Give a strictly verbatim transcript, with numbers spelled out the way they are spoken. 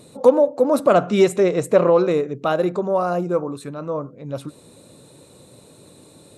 ¿Cómo, cómo es para ti este, este rol de, de padre y cómo ha ido evolucionando en las últimas?